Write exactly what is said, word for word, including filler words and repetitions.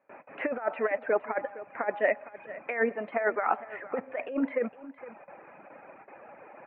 two of our terrestrial pro projects, Aries and Terragraph, with the aim to